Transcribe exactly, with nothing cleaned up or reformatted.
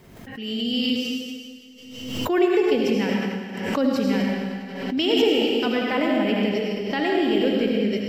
Please குனிந்து கெஞ்சினாள், கொஞ்சினாள். மேஜையை அவள் தலை மறைத்தது. தலையில் ஏதோ தெரிந்தது.